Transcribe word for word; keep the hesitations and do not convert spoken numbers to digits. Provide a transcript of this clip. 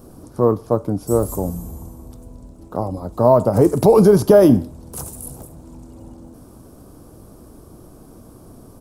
Full fucking circle. Oh my god, I hate the buttons of this game!